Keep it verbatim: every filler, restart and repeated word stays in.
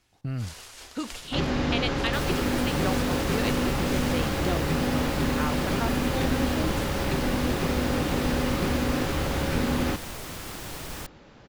Mm. Who came, and it, I don't think it's because they don't want to, it's because they don't know how to have full moons.